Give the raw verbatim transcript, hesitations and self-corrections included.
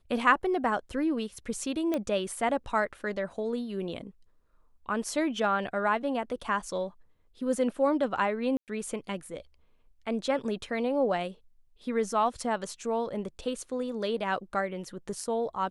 It happened about three weeks preceding the day set apart for their holy union. On Sir John arriving at the castle, he was informed of Irene's recent exit, and gently turning away, he resolved to have a stroll in the tastefully laid-out gardens with the sole object